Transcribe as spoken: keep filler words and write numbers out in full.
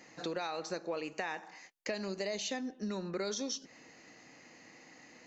naturals de qualitat que nodreixen nombrosos